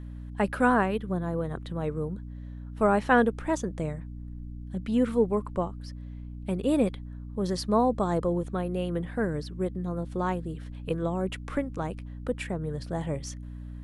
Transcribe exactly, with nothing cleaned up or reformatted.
I cried when I went up to my room, for I found a present there, a beautiful workbox, and in it was a small Bible with my name and hers written on a flyleaf in large print-like but tremulous letters.